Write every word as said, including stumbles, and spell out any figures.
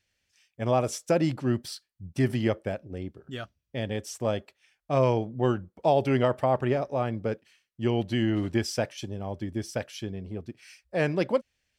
And a lot of study groups divvy up that labor. Yeah. And it's like, oh, we're all doing our property outline, but you'll do this section and I'll do this section and he'll do. And like what